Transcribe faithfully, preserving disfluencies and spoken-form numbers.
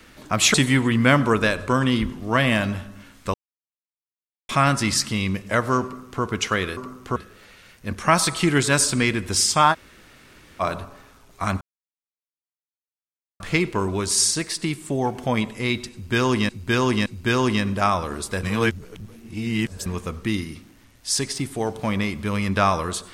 I'm sure if you remember that Bernie ran the Ponzi scheme ever perpetrated. And prosecutors estimated the size on paper was sixty-four point eight billion billion billion dollars. That with a B, sixty-four point eight billion dollars.